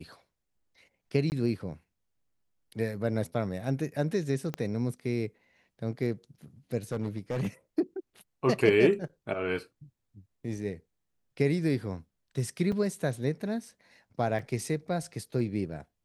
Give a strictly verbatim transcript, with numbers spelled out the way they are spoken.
hijo, querido hijo. Eh, bueno, espérame, antes, antes de eso tenemos que, tengo que personificar. Ok, a ver. Dice, querido hijo, te escribo estas letras para que sepas que estoy viva.